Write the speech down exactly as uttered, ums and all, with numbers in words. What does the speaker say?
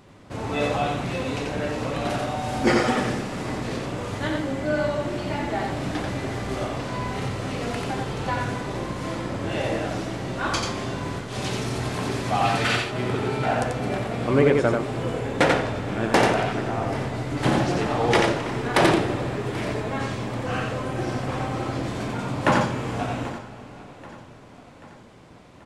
I'm gonna get some.